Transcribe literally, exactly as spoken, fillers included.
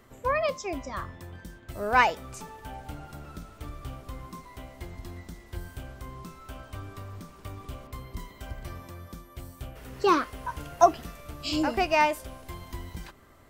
Furniture job. Right. Yeah, okay. Okay, guys.